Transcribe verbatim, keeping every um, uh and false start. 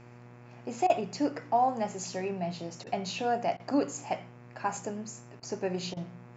It said it took all necessary measures to ensure that goods had customs supervision